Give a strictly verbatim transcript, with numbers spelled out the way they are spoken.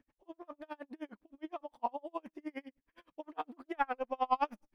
ผมทำงานดึกผมไม่ยอมมาขอโอทีผมทำทุกอย่างนะบอส